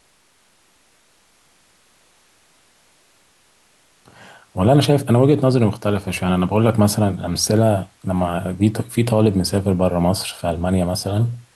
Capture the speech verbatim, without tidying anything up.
ولا انا شايف، انا وجهة نظري مختلفة شوية. يعني انا بقول لك مثلا امثلة، لما في في طالب مسافر بره مصر في المانيا مثلا،